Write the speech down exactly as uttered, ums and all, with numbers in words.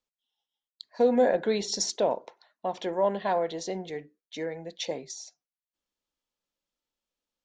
Homer agrees to stop after Ron Howard is injured during the chase.